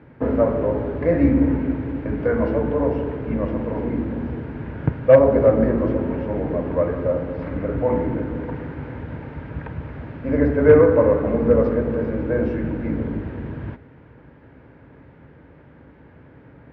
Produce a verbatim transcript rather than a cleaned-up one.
¿Qué digo? Entre nosotros y nosotros mismos, dado que también nosotros somos naturaleza interpólica. Dice que este velo para el común de las gentes es denso y tupido,